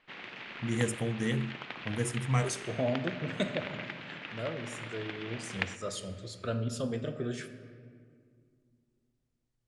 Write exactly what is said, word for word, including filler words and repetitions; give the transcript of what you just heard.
me responder. Vamos ver se a gente marca. Respondo. Não, isso daí, sim, esses assuntos para mim são bem tranquilos de